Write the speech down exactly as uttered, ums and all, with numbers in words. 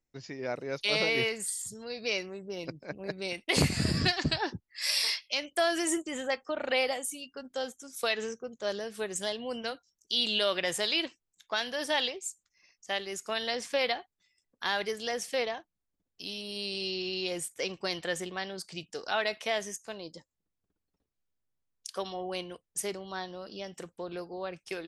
Sí, arriba es para salir. Es muy bien, muy bien, muy bien. Entonces empiezas a correr así con todas tus fuerzas, con todas las fuerzas del mundo y logras salir. Cuando sales, sales con la esfera, abres la esfera y es- encuentras el manuscrito. Ahora, ¿qué haces con ella? Como bueno ser humano y antropólogo o arqueólogo.